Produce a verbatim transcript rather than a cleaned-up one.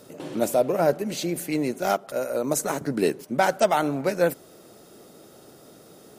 نعتبرها تمشي في نطاق مصلحة البلاد. بعد طبعا المبادرة